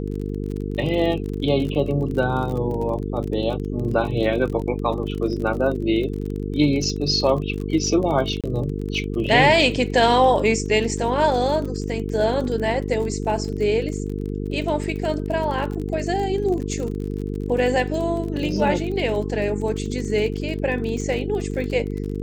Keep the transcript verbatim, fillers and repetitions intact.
É, e aí querem mudar o alfabeto, mudar a regra pra colocar umas coisas nada a ver. E aí esse pessoal, tipo, que se lasca, né? Tipo, gente... É, e que estão, eles estão há anos tentando, né, ter o espaço deles e vão ficando pra lá com coisa inútil. Por exemplo, linguagem Exato. neutra. Eu vou te dizer que pra mim isso é inútil, porque